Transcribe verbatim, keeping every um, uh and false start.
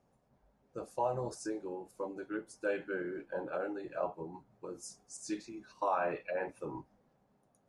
The final single from the group's debut and only album was "City High Anthem".